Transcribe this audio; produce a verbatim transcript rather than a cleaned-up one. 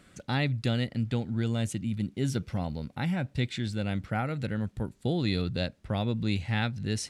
I've done it and don't realize it even is a problem. I have pictures that I'm proud of that are in my portfolio that probably have this